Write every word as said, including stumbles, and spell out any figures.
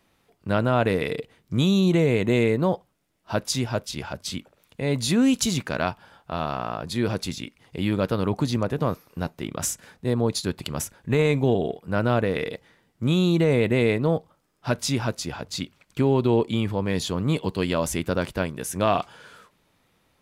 ななゼロにゼロゼロ はちはちはち、えー、じゅういちじからあじゅうはちじ、夕方のろくじまでとなっています。で、もう一度言ってきます。ゼロごななゼロにゼロゼロ はちはちはち、共同インフォメーションにお問い合わせいただきたいんですが、